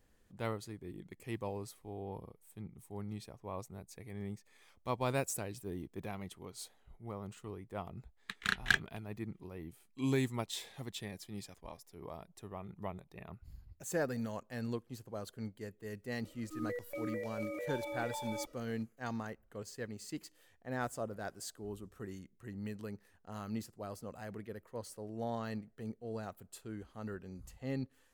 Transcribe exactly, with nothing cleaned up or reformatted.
They're obviously the, the key bowlers for, for for New South Wales in that second innings. But by that stage, the, the damage was well and truly done, um, and they didn't leave leave much of a chance for New South Wales to uh, to run run it down. Sadly not. And look, New South Wales couldn't get there. Dan Hughes did make a forty-one. Curtis Patterson, the spoon, our mate, got a seventy-six. And outside of that, the scores were pretty pretty middling. Um, New South Wales not able to get across the line, being all out for two hundred ten.